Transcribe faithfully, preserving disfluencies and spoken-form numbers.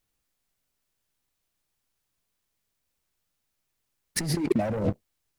Sí, sí, claro.